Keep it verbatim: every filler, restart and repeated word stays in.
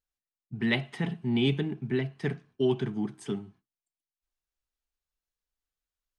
Blätter, Nebenblätter oder Wurzeln.